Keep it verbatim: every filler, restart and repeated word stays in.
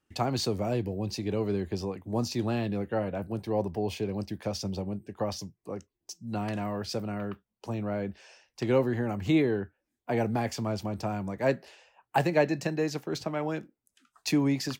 time is so valuable once you get over there, because like once you land, you're like, all right, I went through all the bullshit. I went through customs. I went across the like nine hour, seven hour plane ride to get over here, and I'm here. I got to maximize my time. Like I, I think I did ten days the first time I went. Two weeks is